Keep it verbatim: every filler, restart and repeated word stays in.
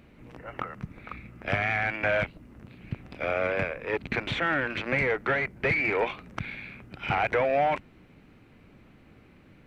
Yes, sir. And uh, uh, it concerns me a great deal. I don't want